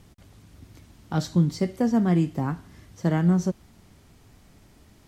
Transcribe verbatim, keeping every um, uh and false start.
Els conceptes a meritar seran els